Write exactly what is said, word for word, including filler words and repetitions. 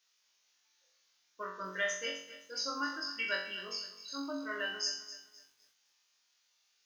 Por contraste, los formatos privativos son controlados